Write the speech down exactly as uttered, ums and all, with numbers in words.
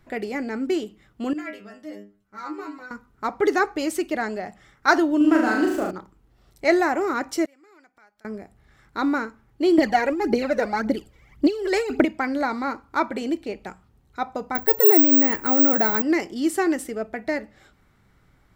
கடியா நம்பி முன்னாடி வந்து ஆமாம்மா அப்படி தான் பேசிக்கிறாங்க, அது உண்மைதான்னு சொன்னான். எல்லாரும் ஆச்சரியமாக அவனை பார்த்தாங்க. அம்மா நீங்கள் தர்ம தேவதை மாதிரி, நீங்களே இப்படி பண்ணலாமா அப்படின்னு கேட்டான். அப்போ பக்கத்தில் நின்ன அவனோட அண்ணன் ஈசான சிவப்பட்டர்,